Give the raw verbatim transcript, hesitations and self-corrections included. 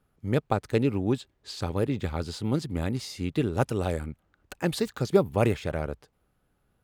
مےٚ پتہٕ کنۍ روٗز سوٲرۍ جہازس منٛز میانہِ سیٹہِ لتہٕ لایان تہٕ امہ سۭتۍ کھٔژ مےٚ واریاہ شرارت۔